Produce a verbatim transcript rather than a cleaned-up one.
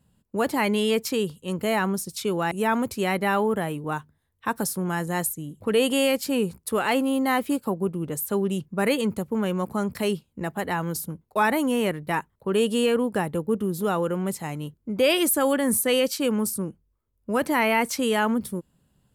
Wata ne ya ce in gaya musu cewa ya mutu ya dawo rayuwa, haka su ma za su yi. Kurege ya ce, to ai ni na fi ka gudu da sauri, bari in tafi maimakon kai na faɗa musu. Ƙwaron ya yarda, kurege ya ruga da gudu zuwa wurin mutane. Da ya isa wurin sai ya ce musu, wata ya ce ya mutu.